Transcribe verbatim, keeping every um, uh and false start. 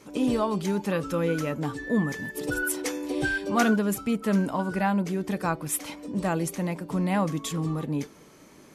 I ovog jutra to je jedna umorna crtica. Moram da vas pitam ovog ranog jutra kako ste? Da li ste nekako neobično umorni?